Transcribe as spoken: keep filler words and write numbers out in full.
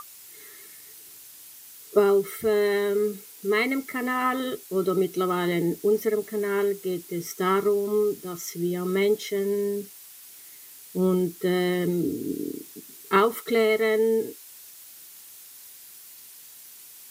Auf ähm, meinem Kanal oder mittlerweile in unserem Kanal geht es darum, dass wir Menschen und ähm, aufklären